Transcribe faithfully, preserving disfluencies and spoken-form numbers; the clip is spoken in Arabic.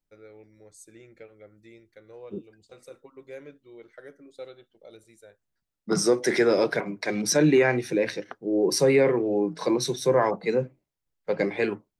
والممثلين كانوا جامدين، كان هو المسلسل كله جامد، والحاجات القصيرة دي بتبقى لذيذة يعني. بالظبط كده. اه كان كان مسلي يعني في الاخر، وقصير وتخلصه بسرعة وكده، فكان حلو.